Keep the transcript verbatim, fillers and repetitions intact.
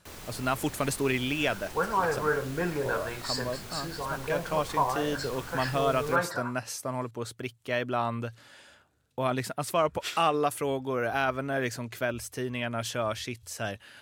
Alltså när han fortfarande står i ledet. Liksom. Han bara, ja, snackar, tar sin tid och man hör att rösten nästan håller på att spricka ibland. Och han, liksom, han svarar på alla frågor, även när liksom kvällstidningarna kör shit så här.